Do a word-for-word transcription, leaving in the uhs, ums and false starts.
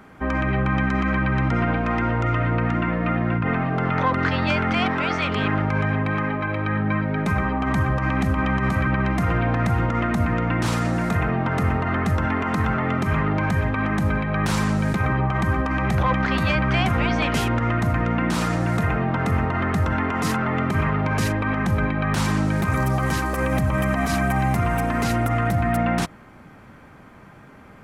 Propriété musée libre. Propriété musée libre.